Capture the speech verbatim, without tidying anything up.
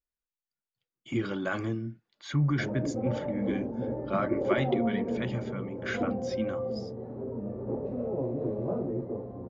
Ihre langen, zugespitzten Flügel ragen weit über den fächerförmigen Schwanz hinaus.